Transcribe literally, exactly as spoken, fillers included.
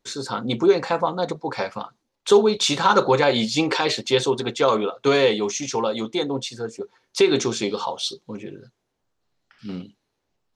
市场，你不愿意开放，那就不开放。周围其他的国家已经开始接受这个教育了，对，有需求了，有电动汽车需求，这个就是一个好事，我觉得。嗯。